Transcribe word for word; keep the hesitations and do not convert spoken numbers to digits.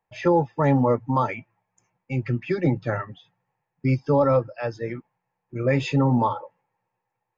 The conceptual framework might, in computing terms, be thought of as a relational model.